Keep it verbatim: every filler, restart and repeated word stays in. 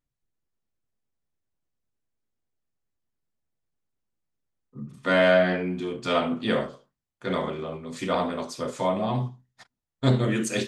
Wenn du dann, ja, genau, wenn du dann, viele haben ja noch zwei Vornamen. Jetzt echt